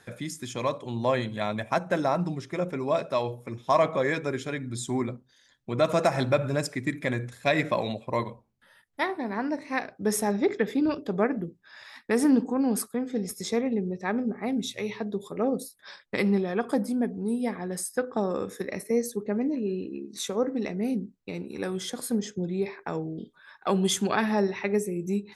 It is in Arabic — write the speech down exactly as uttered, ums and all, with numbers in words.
في استشارات اونلاين، يعني حتى اللي عنده مشكلة في الوقت او في الحركة يقدر يشارك بسهولة. وده فتح الباب لناس كتير كانت خايفة او محرجة. فعلا عندك حق، بس على فكرة في نقطة برضو، لازم نكون واثقين في الاستشاري اللي بنتعامل معاه، مش أي حد وخلاص. لأن العلاقة دي مبنية على الثقة في الأساس، وكمان الشعور بالأمان. يعني لو الشخص مش مريح أو أو مش مؤهل لحاجة زي دي،